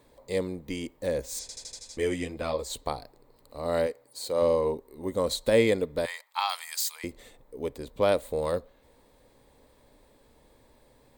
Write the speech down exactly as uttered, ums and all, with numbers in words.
M D S, Million Dollar Spot. All right, so we're going to stay in the Bay, obviously, with this platform.